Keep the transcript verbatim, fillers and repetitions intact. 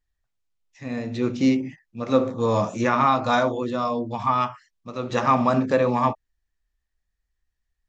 हैं, जो कि मतलब अ, यहाँ गायब हो जाओ, वहाँ मतलब जहाँ मन करे वहां